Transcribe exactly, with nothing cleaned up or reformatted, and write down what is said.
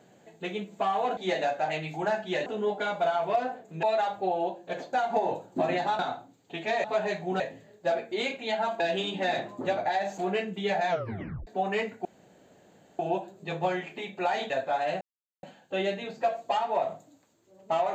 लेकिन पावर किया जाता है, यानी गुणा किया, दोनों का बराबर और आपको एक्स्ट्रा हो और यहाँ ना, ठीक है, पर है गुणा। जब एक यहाँ नहीं है, जब एक्सपोनेंट दिया है, एक्सपोनेंट को जब मल्टीप्लाई जाता है तो यदि उसका पावर पावर